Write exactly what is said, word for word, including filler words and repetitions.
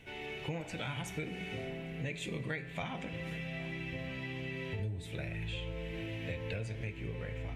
Going to the hospital makes you a great father. Newsflash, that doesn't make you a great father.